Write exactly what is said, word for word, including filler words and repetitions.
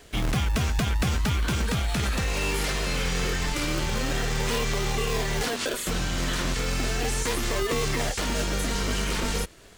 It's just a